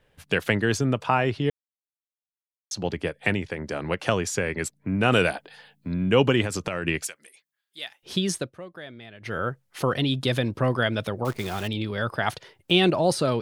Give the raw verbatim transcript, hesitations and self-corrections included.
their fingers in the pie here. It's possible to get anything done. What Kelly's saying is none of that. Nobody has authority except me. Yeah, he's the program manager for any given program that they're working on, any new aircraft. And also,